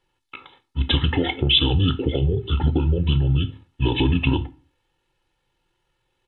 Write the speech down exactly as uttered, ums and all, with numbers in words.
Le territoire concerné est couramment et globalement dénommé la vallée de la Boue.